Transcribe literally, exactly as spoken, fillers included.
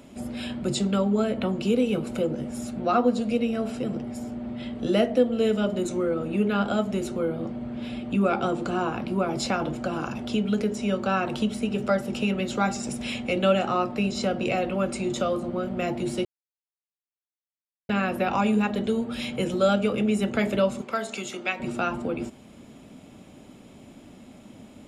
But you know what? Don't get in your feelings. Why would you get in your feelings? Let them live of this world. You're not of this world. You are of God. You are a child of God. Keep looking to your God and keep seeking first the kingdom and its righteousness. And know that all things shall be added on to you, chosen one. Matthew six. That all you have to do is love your enemies and pray for those who persecute you. Matthew five forty.